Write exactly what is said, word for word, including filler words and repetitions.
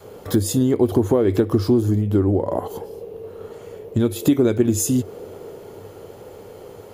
te signé autrefois avec quelque chose venu de Loire. Une entité qu'on appelle ici